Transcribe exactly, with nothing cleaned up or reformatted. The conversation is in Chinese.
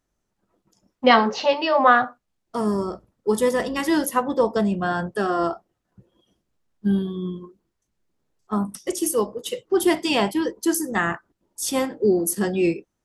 两千六吗？呃，我觉得应该就是差不多跟你们的，嗯嗯，诶其实我不确不确定诶，就就是拿千五乘以